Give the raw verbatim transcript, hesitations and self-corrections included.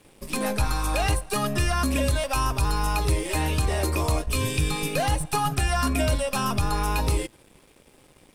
Estudia que le va a valer de coti. Estudia que le va a valer.